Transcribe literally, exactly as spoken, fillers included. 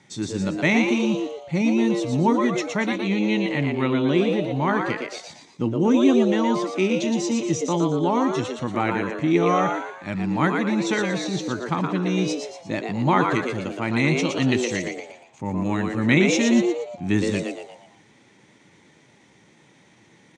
This is in the banking, payments, mortgage, credit union, and related markets. The William Mills Agency is the largest provider of P R and marketing services for companies that market to the financial industry. For more information, visit